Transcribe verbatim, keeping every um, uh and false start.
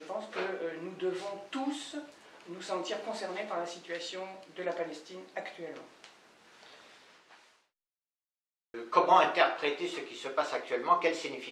Je pense que euh, nous devons tous nous sentir concernés par la situation de la Palestine actuellement. Comment interpréter ce qui se passe actuellement? Quel significat?